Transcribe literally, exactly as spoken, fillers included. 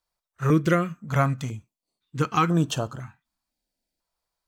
Rudra Granthi, the Agni Chakra.